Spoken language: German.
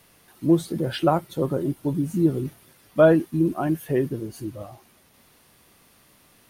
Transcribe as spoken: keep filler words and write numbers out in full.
Musste der Schlagzeuger improvisieren, weil ihm ein Fell gerissen war.